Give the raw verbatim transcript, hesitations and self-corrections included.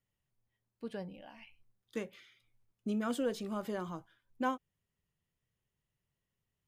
不准你来。对，你描述的情况非常好。那